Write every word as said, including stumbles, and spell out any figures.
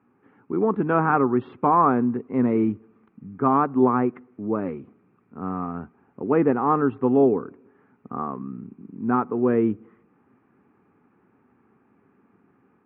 We want to know how to respond in a God-like way, uh, a way that honors the Lord, um, not the way